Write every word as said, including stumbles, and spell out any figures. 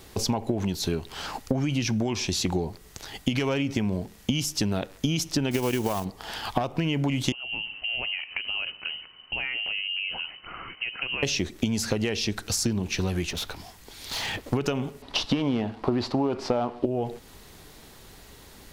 смоковницею, увидишь больше сего. И говорит ему: истинно, истинно говорю вам, отныне будете и нисходящих к Сыну Человеческому. В этом чтении повествуется о